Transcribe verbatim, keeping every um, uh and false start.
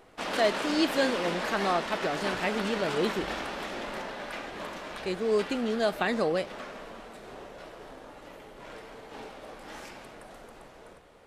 在第一分，我们看到他表现还是以稳为主，给出丁宁的反手位。